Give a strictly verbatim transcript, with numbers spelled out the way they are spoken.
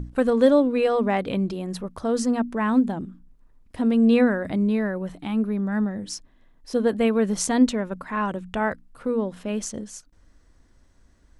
for the little real red Indians were closing up round them, coming nearer and nearer with angry murmurs, so that they were the center of a crowd of dark, cruel faces.